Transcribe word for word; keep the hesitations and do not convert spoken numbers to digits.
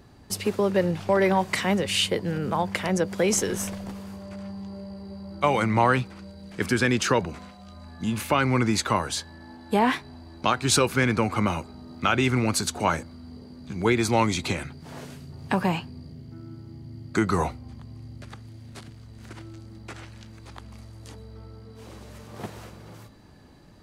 People have been hoarding all kinds of shit in all kinds of places. Oh, and Mari, if there's any trouble, you find one of these cars. Yeah? Lock yourself in and don't come out. Not even once it's quiet. And wait as long as you can. Okay. Good girl.